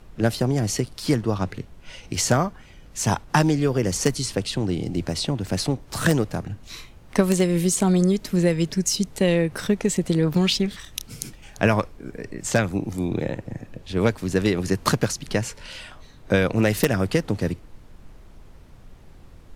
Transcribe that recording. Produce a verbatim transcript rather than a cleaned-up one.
L'infirmière, elle sait qui elle doit rappeler. Et ça, ça a amélioré la satisfaction des, des patients de façon très notable. Quand vous avez vu cinq minutes, vous avez tout de suite euh, cru que c'était le bon chiffre? Alors, ça, vous, vous, euh, je vois que vous avez, vous êtes très perspicace. Euh, on avait fait la requête, donc avec